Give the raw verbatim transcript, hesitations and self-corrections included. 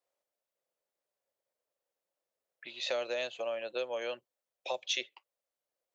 Bilgisayarda en son oynadığım oyun P U B G.